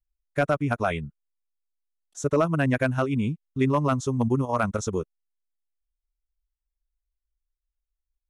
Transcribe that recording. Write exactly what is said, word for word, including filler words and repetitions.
kata pihak lain. Setelah menanyakan hal ini, Linlong langsung membunuh orang tersebut.